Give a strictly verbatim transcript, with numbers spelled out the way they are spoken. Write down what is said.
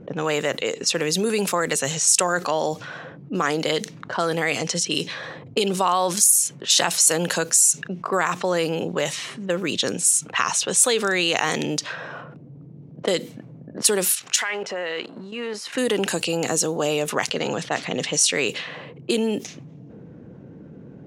in the way that it sort of is moving forward as a historical-minded culinary entity involves chefs and cooks grappling with the region's past with slavery and the sort of trying to use food and cooking as a way of reckoning with that kind of history. In